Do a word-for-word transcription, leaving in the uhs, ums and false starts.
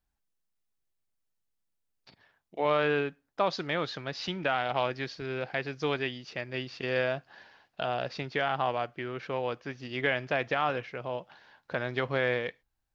我倒是没有什么新的爱好，就是还是做着以前的一些呃兴趣爱好吧。比如说我自己一个人在家的时候，可能就会